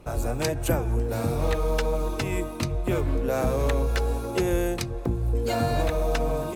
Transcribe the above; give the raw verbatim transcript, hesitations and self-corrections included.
Azame traula, yo la, yeah.